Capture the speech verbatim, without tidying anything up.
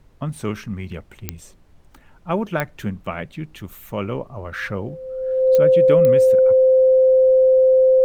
on social media, please. I would like to invite you to follow our show so that you don't miss the